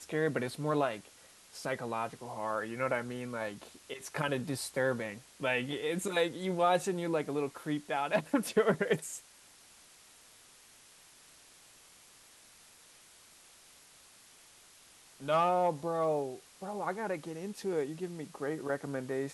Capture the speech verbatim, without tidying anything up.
scary, but it's more like psychological horror. You know what I mean? Like it's kind of disturbing. Like it's like you watch and you're like a little creeped out afterwards. No, bro, bro, I gotta get into it. You're giving me great recommendations.